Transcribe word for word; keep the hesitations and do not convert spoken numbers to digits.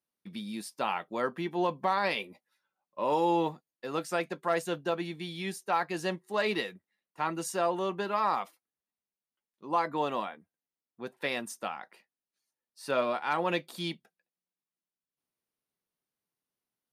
V U stock? Where people are buying? Oh, it looks like the price of W V U stock is inflated. Time to sell a little bit off. A lot going on with fan stock. So I want to keep